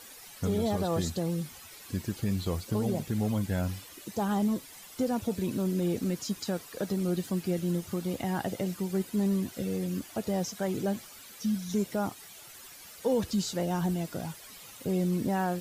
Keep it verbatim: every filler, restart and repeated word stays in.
Det er der også derude. Det, det findes også. Det, oh, må, ja. det må man gerne. Der er nogle, det, der er problemet med, med TikTok, og den måde, det fungerer lige nu på, det er, at algoritmen øh, og deres regler, de ligger... Åh, oh, de er svære at have med at gøre. Øh, jeg